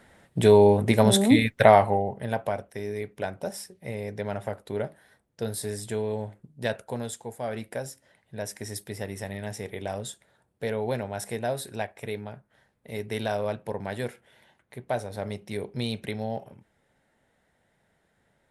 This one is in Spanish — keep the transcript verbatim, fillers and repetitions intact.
Yo, digamos Mm, que trabajo en la parte de plantas, eh, de manufactura, entonces yo ya conozco fábricas en las que se especializan en hacer helados, pero bueno, más que helados, la crema eh, de helado al por mayor. ¿Qué pasa? O sea, mi tío, mi primo